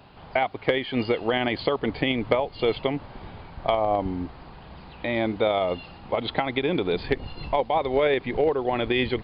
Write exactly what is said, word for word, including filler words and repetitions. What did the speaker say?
applications that ran a serpentine belt system, um, and uh, I just kind of get into this. Oh, by the way, if you order one of these, you'll